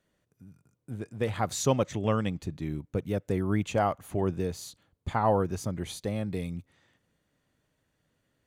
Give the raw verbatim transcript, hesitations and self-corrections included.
th- they have so much learning to do, but yet they reach out for this power, this understanding.